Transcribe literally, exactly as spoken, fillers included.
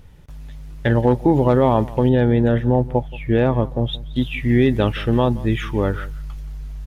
Elle recouvre alors un premier aménagement portuaire constitué d'un chemin d'échouage.